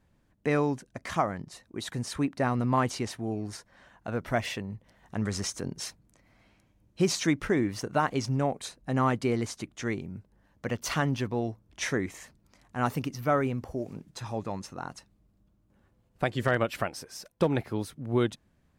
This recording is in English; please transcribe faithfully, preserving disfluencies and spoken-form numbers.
build a current which can sweep down the mightiest walls of oppression and resistance. History proves that that is not an idealistic dream, but a tangible truth. And I think it's very important to hold on to that. Thank you very much, Francis. Dom Nicholls, would